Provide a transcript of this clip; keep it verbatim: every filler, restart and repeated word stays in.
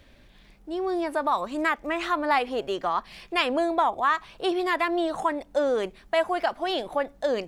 นี่มึงยังจะบอกให้นัดไม่ทำอะไรผิดอีกเหรอไหนมึงบอกว่าอีพี่นัดมีคนอื่นไปคุยกับผู้หญิงคนอื่น